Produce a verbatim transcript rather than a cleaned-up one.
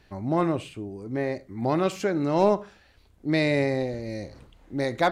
Μόνος σου, με, μόνος σου εννοώ με, με